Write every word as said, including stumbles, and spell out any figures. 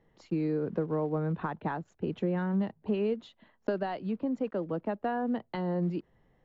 to the Rural Women Podcast Patreon page so that you can take a look at them and